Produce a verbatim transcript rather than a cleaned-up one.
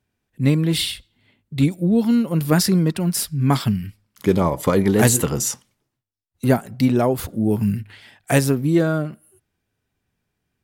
nämlich die Uhren und was sie mit uns machen. Genau, vor allem Letzteres. Also, ja, die Laufuhren. Also wir